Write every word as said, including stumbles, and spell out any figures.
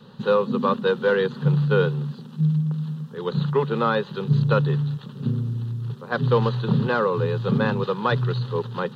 themselves about their various concerns. They were scrutinized and studied, perhaps almost as narrowly as a man with a microscope might